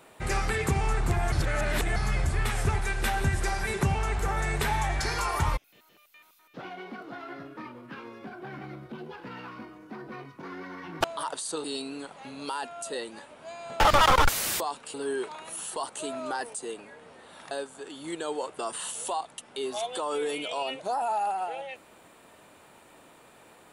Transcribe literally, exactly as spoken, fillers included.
Absolutely mad thing. Fuck Luke, fucking mad thing. Uh, you know what the fuck is going on. Ah!